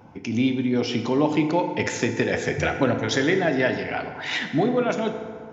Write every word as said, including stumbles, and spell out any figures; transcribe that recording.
equilibrio psicológico, etcétera, etcétera. Bueno, pues Elena ya ha llegado. Muy buenas noches.